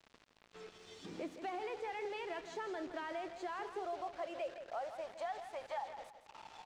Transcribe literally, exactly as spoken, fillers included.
इस पहले चरण में रक्षा मंत्रालय चार सौ रोबो खरीदे और इसे जल्द से जल्द